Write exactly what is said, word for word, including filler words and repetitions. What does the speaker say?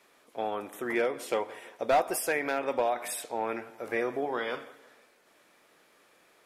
on three oh. So about the same out of the box on available RAM.